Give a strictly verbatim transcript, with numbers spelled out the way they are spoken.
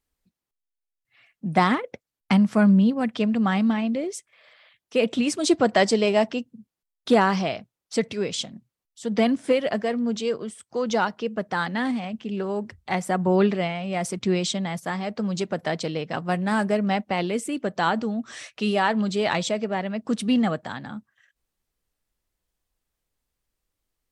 That, and for me, what came to my mind is कि at least मुझे पता चलेगा कि क्या है situation. So then फिर अगर मुझे उसको जाके बताना है कि लोग ऐसा बोल रहे हैं या situation ऐसा है तो मुझे पता चलेगा. वरना अगर मैं पहले से ही बता दूं कि यार मुझे आयशा के बारे में कुछ भी ना बताना,